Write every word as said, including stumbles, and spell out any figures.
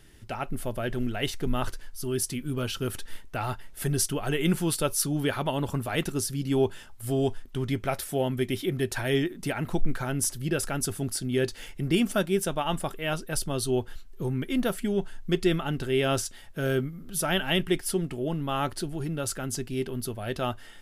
Datenverwaltung leicht gemacht, so ist die Überschrift. Da findest du alle Infos dazu. Wir haben auch noch ein weiteres Video, wo du die Plattform wirklich im Detail dir angucken kannst, wie das Ganze funktioniert. In dem Fall geht es aber einfach erst erstmal so um Interview mit dem Andreas, äh, sein Einblick zum Drohnenmarkt, wohin das Ganze geht und so weiter.